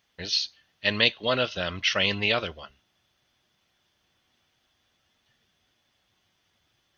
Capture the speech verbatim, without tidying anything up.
and make one of them train the other one.